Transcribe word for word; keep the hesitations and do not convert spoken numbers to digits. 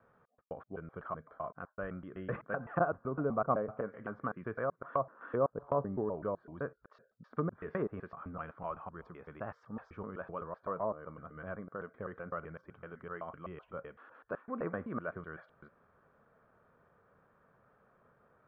One for comic pop and saying the that look at them back against Matty to say up they are the passing world of it for me it's eighteen to nine five hundred to really that's sure less what the roster are them and I think the first carry and in the city together very hard but that would they make him less interest